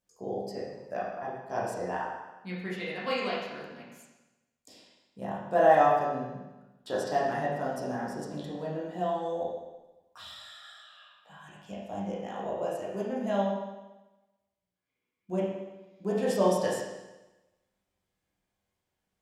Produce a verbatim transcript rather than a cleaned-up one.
school too, though, I've gotta say that. You appreciated that. Well, you liked Eurythmics. Yeah, but I often just had my headphones and I was listening to Windham Hill. God, I can't find it now. What was it? Windham Hill. Win- Winter Solstice.